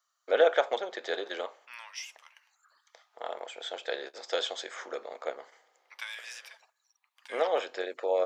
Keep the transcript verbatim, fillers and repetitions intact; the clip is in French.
Mais là, à Clairefontaine, où t'étais allé déjà? Non, je suis pas allé. Ah, moi, je me souviens, j'étais allé, les installations, c'est fou là-bas quand même. T'avais visité? T'avais fait Non, quoi? j'étais allé pour,